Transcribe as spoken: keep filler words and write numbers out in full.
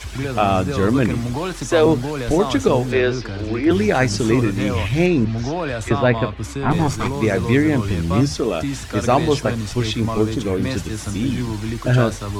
uh, Germany. So Portugal is really isolated. It hangs. It's like a, almost like the Iberian Peninsula. It's almost like pushing Portugal into the sea. Uh,